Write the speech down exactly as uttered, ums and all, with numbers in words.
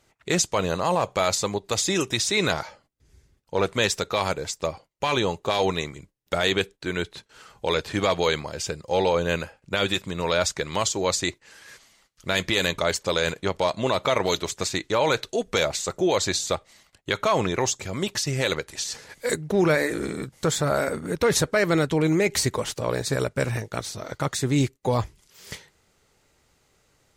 Espanjan alapäässä, mutta silti sinä olet meistä kahdesta paljon kauniimmin päivettynyt, olet hyvävoimaisen oloinen, näytit minulle äsken masuasi, näin pienen kaistaleen jopa munakarvoitustasi ja olet upeassa kuosissa ja kauniin ruskea. Miksi helvetissä? Kuule, tuossa toissa päivänä tulin Meksikosta, olin siellä perheen kanssa kaksi viikkoa.